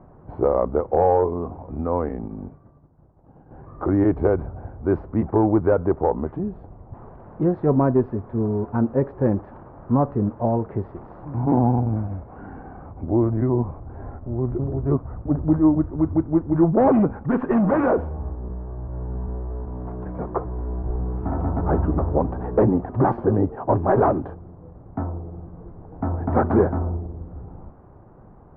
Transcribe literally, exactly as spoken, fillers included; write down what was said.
Uh, the all-knowing created these people with their deformities? Yes, Your Majesty, to an extent, not in all cases. Oh, would you, would, would you, would, would you, would, would, would, would you warn these invaders? Look, I do not want any blasphemy on my land. Is that clear?